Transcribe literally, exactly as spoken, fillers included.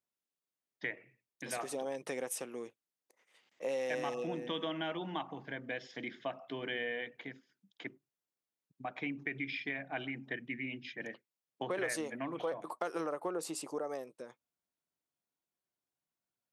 Sì, esatto. esclusivamente grazie a lui. Eh, ma appunto E... Donnarumma potrebbe essere il fattore che, che- ma che impedisce all'Inter di vincere. Quello sì, Potrebbe, non lo que- so. allora quello sì sicuramente.